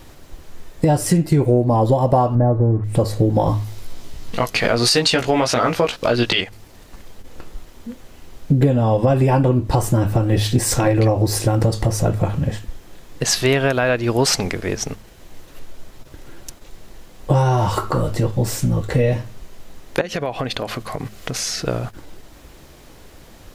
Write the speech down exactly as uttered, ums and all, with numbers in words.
Ja, Sinti-Roma, so, aber mehr so das Roma. Okay, also Sinti und Roma ist eine Antwort, also D. Genau, weil die anderen passen einfach nicht. Israel oder Russland, das passt einfach nicht. Es wäre leider die Russen gewesen. Ach Gott, die Russen, okay. Wäre ich aber auch nicht drauf gekommen. Das, äh